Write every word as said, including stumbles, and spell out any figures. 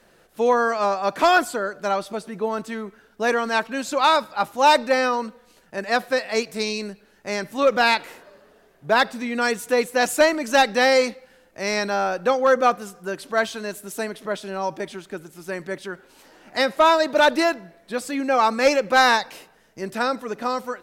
for a, a concert that I was supposed to be going to later on in the afternoon. So I've, I flagged down an F eighteen and flew it back, back to the United States that same exact day. And uh, don't worry about this, the expression. It's the same expression in all the pictures because it's the same picture. And finally, but I did, just so you know, I made it back in time for the conference,